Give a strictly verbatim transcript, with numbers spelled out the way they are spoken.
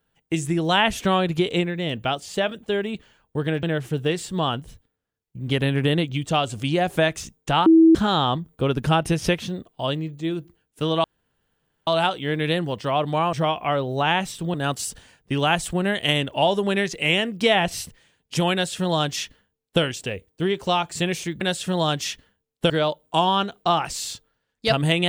is the last drawing to get entered in. About seven thirty, we're going to enter for this month. You can get entered in at Utahs V F X dot com. Go to the contest section. All you need to do, fill it all. All out, you're entered in. We'll draw tomorrow. Draw our last one. Announce the last winner, and all the winners and guests join us for lunch Thursday, three o'clock. Center Street. Join us for lunch. The grill on us. Yep. Come hang out.